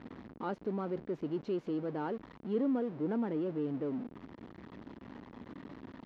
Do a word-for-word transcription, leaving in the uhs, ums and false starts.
ஆஸ்துமாவிற்கு சிகிச்சை செய்வதால் இருமல் குணமடைய வேண்டும்.